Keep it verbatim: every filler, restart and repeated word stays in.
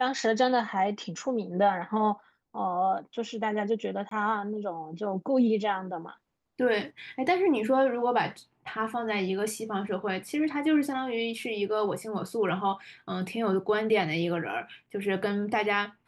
当时真的还挺出名的，然后呃，就是大家就觉得他那种就故意这样的嘛。对，哎，但是你说如果把它放在一个西方社会，其实他就是相当于是一个我行我素，然后嗯挺有观点的一个人儿，就是跟大家